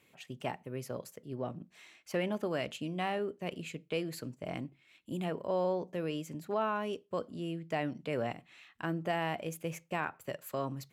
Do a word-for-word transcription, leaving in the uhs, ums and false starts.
actually get the results that you want. So in other words, you know that you should do something, you know all the reasons why, but you don't do it. And there is this gap that forms